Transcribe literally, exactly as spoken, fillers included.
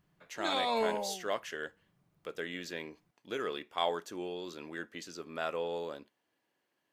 no. kind of structure, but they're using literally power tools and weird pieces of metal, and